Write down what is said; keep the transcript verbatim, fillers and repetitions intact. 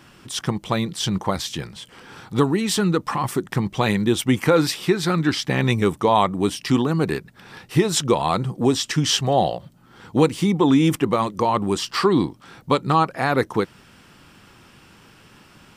complaints and questions. The reason the prophet complained is because his understanding of God was too limited. His God was too small. What he believed about God was true, but not adequate.